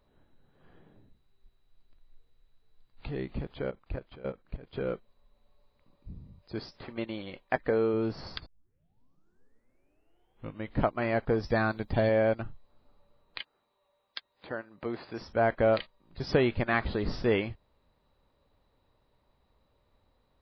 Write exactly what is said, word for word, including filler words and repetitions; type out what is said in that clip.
Okay, catch up, catch up, catch up. Just too many echoes. Let me cut my echoes down to ten. Turn, boost this back up, just so you can actually see.